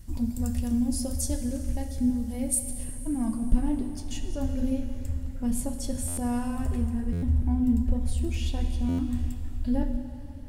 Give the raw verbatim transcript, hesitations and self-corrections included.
Donc on va clairement sortir le plat qui nous reste. Ah, on a encore pas mal de petites choses à ouvrir. On va sortir ça et on va venir prendre une portion chacun. La